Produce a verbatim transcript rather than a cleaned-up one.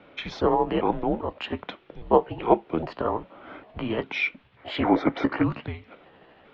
She saw the unknown object bobbing up and down the edge. She was absolutely